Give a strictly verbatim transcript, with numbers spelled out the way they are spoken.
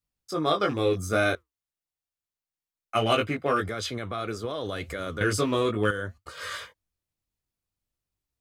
Some other modes that a lot of people are gushing about as well, like, uh, there's a mode where